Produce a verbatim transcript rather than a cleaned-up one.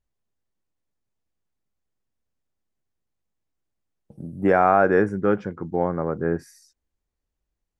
Ja, der ist in Deutschland geboren, aber der ist,